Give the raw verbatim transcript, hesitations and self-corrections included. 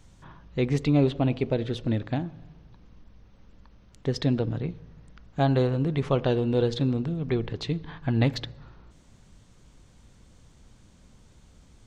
எக்ஸிஸ்டிங்காக use பண்ண keypad choose பண்ணியிருக்கேன், டெஸ்ட்டுன்ற மாதிரி. அண்ட் இது வந்து டிஃபால்ட்டாக இது வந்து ரெஸ்ட்னு வந்து இப்படி விட்டாச்சு. And next